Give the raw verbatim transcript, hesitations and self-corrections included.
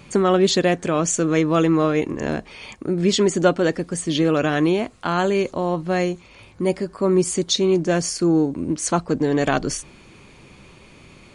Sam malo više retro osoba i volim ovaj, više mi se dopada kako se živjelo ranije, ali ovaj, nekako mi se čini da su svakodnevne radosti.